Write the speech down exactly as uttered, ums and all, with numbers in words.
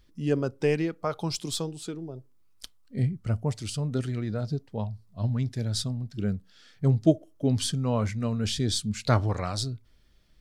e a matéria para a construção do ser humano. É, para a construção da realidade atual. Há uma interação muito grande. É um pouco como se nós não nascêssemos tábua rasa